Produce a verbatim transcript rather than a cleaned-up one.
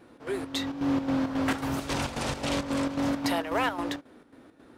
Route. Turn around